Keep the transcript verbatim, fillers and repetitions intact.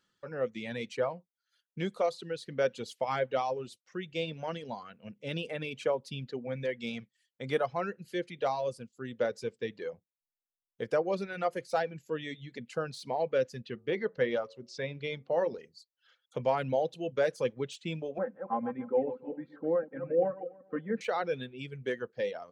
partner of the N H L. New customers can bet just five dollars pre-game money line on any N H L team to win their game and get one hundred fifty dollars in free bets if they do. If that wasn't enough excitement for you, you can turn small bets into bigger payouts with same-game parlays. Combine multiple bets like which team will win, how many goals will be scored, and more for your shot at an even bigger payout.